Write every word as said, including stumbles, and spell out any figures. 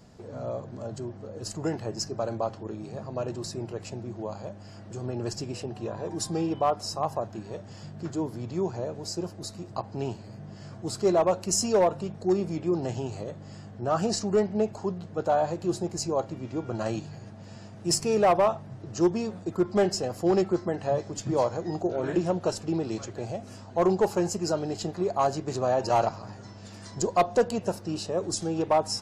जो स्टूडेंट है जिसके बारे में बात हो रही है, हमारे जो उससे इंटरेक्शन भी हुआ है, जो हमने इन्वेस्टिगेशन किया है, उसमें ये बात साफ आती है कि जो वीडियो है वो सिर्फ उसकी अपनी है, उसके अलावा किसी और की कोई वीडियो नहीं है। ना ही स्टूडेंट ने खुद बताया है कि उसने किसी और की वीडियो बनाई है। इसके अलावा जो भी इक्विपमेंट्स हैं, फोन इक्विपमेंट है, कुछ भी और है, उनको ऑलरेडी हम कस्टडी में ले चुके हैं और उनको फोरेंसिक एग्जामिनेशन के लिए आज ही भिजवाया जा रहा है। जो अब तक की तफ्तीश है उसमें ये बात